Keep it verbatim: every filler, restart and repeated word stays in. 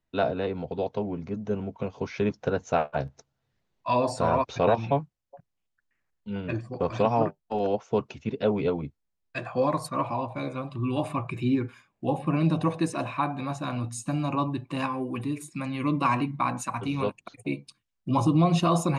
لا، الاقي الموضوع طول جدا، ممكن اخش لي في ثلاث ساعات. اه الصراحة يعني فبصراحة امم الف- الحوار فبصراحة هو وفر كتير قوي قوي. الحوار الصراحة اه فعلا زي ما انت بتقول وفر كتير. وفر ان انت تروح تسأل حد مثلا وتستنى الرد بتاعه ولسه من يرد عليك بعد ساعتين ولا مش بالظبط. عارف ايه، وما تضمنش اصلا